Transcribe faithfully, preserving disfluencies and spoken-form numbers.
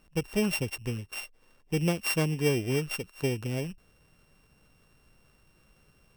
but for such birds, would not some grow worse at full grown?